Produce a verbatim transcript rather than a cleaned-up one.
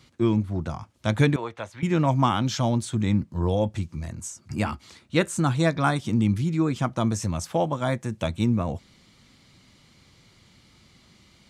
irgendwo da. Dann könnt ihr euch das Video nochmal anschauen zu den Raw Pigments. Ja, jetzt nachher gleich in dem Video, ich habe da ein bisschen was vorbereitet, da gehen wir auch